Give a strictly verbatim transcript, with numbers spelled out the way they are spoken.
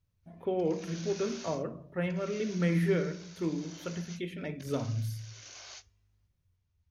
Court reporters are primarily measured through certification exams.